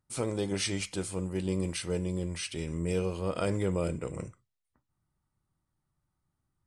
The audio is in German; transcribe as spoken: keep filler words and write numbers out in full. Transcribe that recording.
Am Anfang der Geschichte von Villingen-Schwenningen stehen mehrere Eingemeindungen.